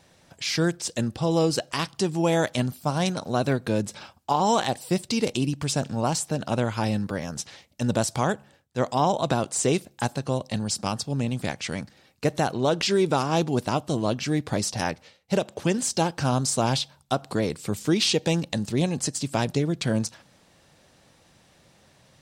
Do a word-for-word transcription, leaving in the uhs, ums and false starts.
Shirts and polos, activewear, and fine leather goods, all at fifty to eighty percent less than other high-end brands. And the best part? They're all about safe, ethical, and responsible manufacturing. Get that luxury vibe without the luxury price tag. Hit up quince.com slash upgrade for free shipping and three sixty-five day returns.